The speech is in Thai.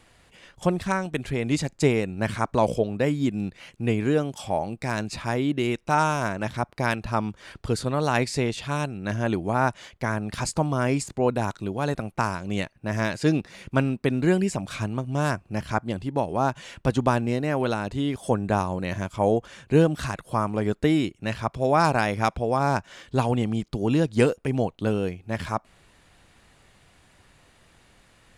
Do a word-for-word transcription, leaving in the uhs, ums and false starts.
ค่อนข้างเป็นเทรนด์ที่ชัดเจนนะครับเราคงได้ยินในเรื่องของการใช้ data นะครับการทำ personalization นะฮะหรือว่าการ customize product หรือว่าอะไรต่างๆเนี่ยนะฮะซึ่งมันเป็นเรื่องที่สำคัญมากๆนะครับอย่างที่บอกว่าปัจจุบันนี้เนี่ยเวลาที่คนเราเนี่ยฮะเขาเริ่มขาดความ loyalty นะครับเพราะว่าอะไรครับเพราะว่าเราเนี่ยมีตัวเลือกเยอะไปหมดเลยนะครับ